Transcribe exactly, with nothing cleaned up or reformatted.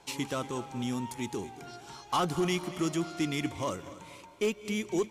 শীতাতপ নিয়ন্ত্রিত আধুনিক প্রযুক্তি নির্ভর একটি